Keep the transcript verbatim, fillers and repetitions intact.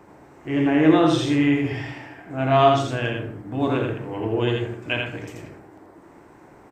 i nailazi na razne bure, oluje, prepreke.